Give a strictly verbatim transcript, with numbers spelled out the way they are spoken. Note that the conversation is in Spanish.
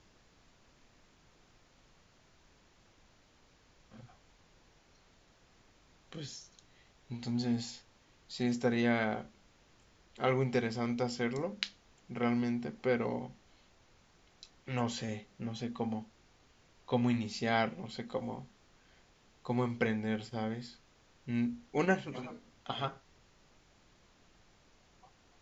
Pues entonces sí estaría algo interesante hacerlo realmente, pero no sé, no sé cómo, cómo iniciar, no sé cómo, cómo emprender, ¿sabes? Mm, Una, ajá,